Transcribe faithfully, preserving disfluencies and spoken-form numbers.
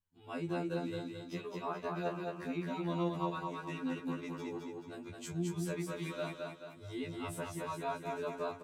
ಮೈದಾನದಲ್ಲಿ ಕೆಲವು ಆಟಗಾರರ ಕ್ರೀಡಾ ಮನೋಭಾವ ಹಿಂದೆ ನಡ್ಕೊಂಡಿದ್ದು ನಂಗೆ ಚೂರು ಸರಿ ಸರಿಯಿಲ್ಲ. ಏನ್ ಅಸಹ್ಯವಾಗಿ ಆಡ್ತಿದ್ರಪ್ಪ.